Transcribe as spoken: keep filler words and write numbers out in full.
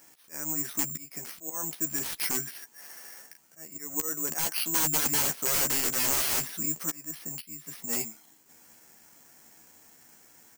families would be conformed to this truth, that your word would actually be the authority of our lives. We pray this in Jesus' name.